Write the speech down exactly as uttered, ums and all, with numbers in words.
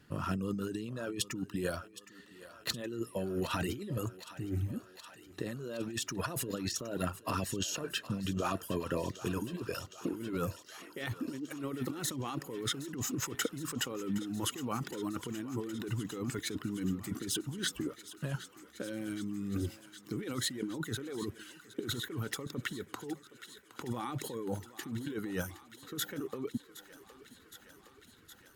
og har noget med. Det ene er, hvis du bliver knaldet og har det hele med. Det andet er, hvis du har fået registreret dig og har fået solgt nogle af dine vareprøver deroppe, eller udleveret. udleveret. Ja, men når det drejer sig om vareprøver, så vil du indfortolde måske vareprøverne på en anden måde, end det du vil gøre for eksempel med dit bedste udstyr. Ja. Øhm, du vil nok sige, at okay, så, laver du, så skal du have toldpapir på, på vareprøver til udlevering. Så skal du...